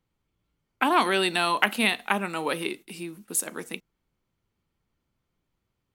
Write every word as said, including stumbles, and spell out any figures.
I don't really know. I can't, I don't know what he, he was ever thinking.